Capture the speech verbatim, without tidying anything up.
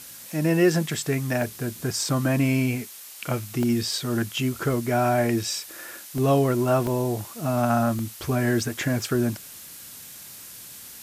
And it is interesting that, that, that so many of these sort of JUCO guys, lower level um, players that transfer then